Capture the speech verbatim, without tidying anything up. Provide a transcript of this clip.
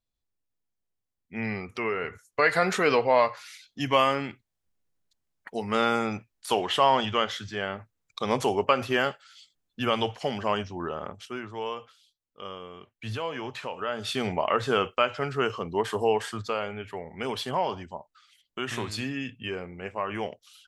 嗯，对，backcountry 的话，一般我们走上一段时间，可能走个半天，一般都碰不上一组人，所以说，呃，比较有挑战性吧。而且 backcountry 很多时候是在那种没有信号的地方，所以手嗯。机也没法用。